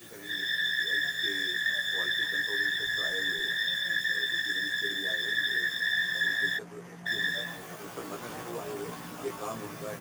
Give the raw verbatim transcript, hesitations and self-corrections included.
काम उनका